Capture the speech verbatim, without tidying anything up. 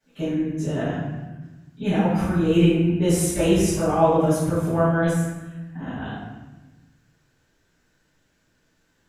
And, uh, you know, creating this space for all of us performers. Uh,